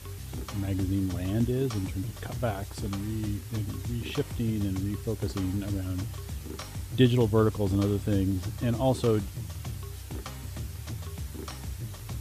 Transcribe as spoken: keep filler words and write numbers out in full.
magazine land is in terms of cutbacks and, re, and reshifting and refocusing around digital verticals and other things, and also